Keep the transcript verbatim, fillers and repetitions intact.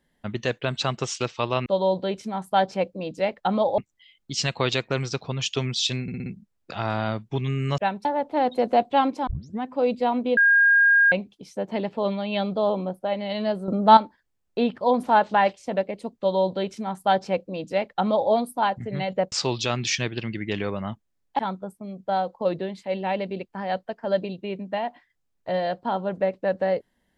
Ha, bir deprem çantasıyla falan Dolu olduğu için asla çekmeyecek. Ama o içine koyacaklarımızda konuştuğumuz için e, bunun nasıl deprem, evet evet ya deprem çantasına koyacağın bir renk, işte telefonun yanında olması hani en azından ilk on saat belki şebeke çok dolu olduğu için asla çekmeyecek. Ama on Hı hı. saatine deprem nasıl olacağını düşünebilirim gibi geliyor bana. çantasında koyduğun şeylerle birlikte hayatta kalabildiğinde e, power bank'le de